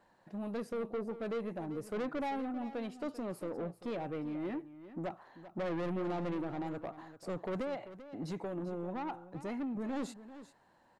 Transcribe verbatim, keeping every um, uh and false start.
本当にそういう広告が出てたんで、それくらいの本当に一つのそう大きいアベニューが、ウェルモンアベニューだかなんだか、そこで事故の方が全部の